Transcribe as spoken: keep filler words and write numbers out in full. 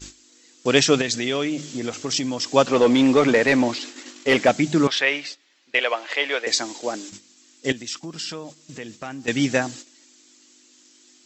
Por eso, desde hoy y en los próximos cuatro domingos leeremos el capítulo seis del Evangelio de San Juan, el discurso del pan de vida,